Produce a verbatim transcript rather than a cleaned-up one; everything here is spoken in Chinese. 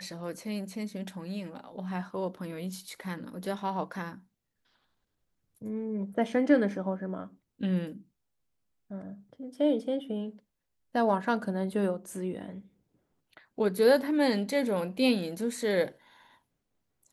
时候千与千寻重映了，我还和我朋友一起去看呢，我觉得好好看。嗯，在深圳的时候是吗？嗯，嗯，这《千与千寻》在网上可能就有资源。我觉得他们这种电影就是